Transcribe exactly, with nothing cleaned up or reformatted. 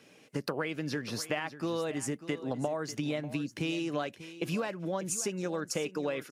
that the Ravens are just that good? Is it that Lamar's the M V P? Like, if you had one singular takeaway